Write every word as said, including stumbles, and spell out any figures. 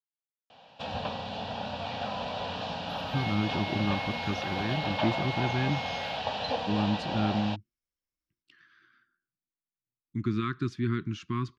Ja, da habe ich auch unseren Podcast erwähnt und dich auch erwähnt und, ähm und gesagt, dass wir halt 'n Spaß